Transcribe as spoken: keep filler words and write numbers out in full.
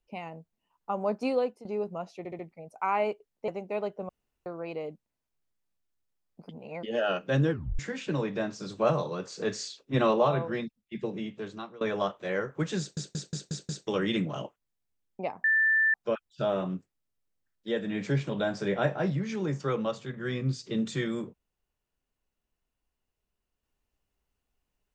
can. Um, what do you like to do with mustard greens? I, I think they're like the most underrated. Yeah, and they're nutritionally dense as well. It's it's you know a lot oh. of greens people eat. There's not really a lot there, which is people are eating well. Yeah, but um, yeah, the nutritional density. I I usually throw mustard greens into